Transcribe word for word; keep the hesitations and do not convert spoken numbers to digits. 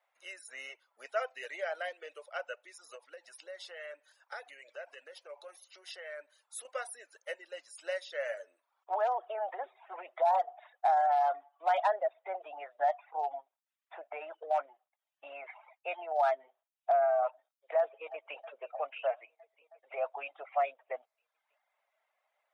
easy without the realignment of other pieces of legislation, arguing that the national constitution supersedes any legislation. Well, in this regard, um, my understanding is that from today on, if anyone uh, does anything to the contrary, they are going to find them